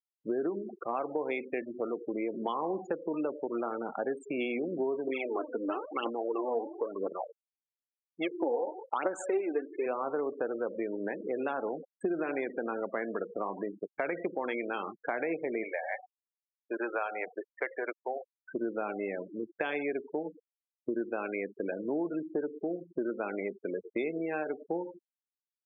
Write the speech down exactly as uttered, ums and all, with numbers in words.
வெறும் கார்போஹைட்ரேட் சொல்லக்கூடிய மாவுச்சத்துள்ள பொருளான அரிசியையும் கோதுமையும் மட்டும்தான் நாம உணவை உட்கொண்டு வர்றோம். இப்போ அரசே இதற்கு ஆதரவு தருது அப்படின்னு எல்லாரும் சிறுதானியத்தை நாங்க பயன்படுத்துறோம் அப்படின்னு கடைக்கு போனீங்கன்னா கடைகளில சிறுதானிய பிஸ்கட் இருக்கும், சிறுதானிய மிட்டாய் இருக்கும், சிறுதானியத்துல நூடுல்ஸ் இருக்கும், சிறுதானியத்துல சேமியா இருக்கும்,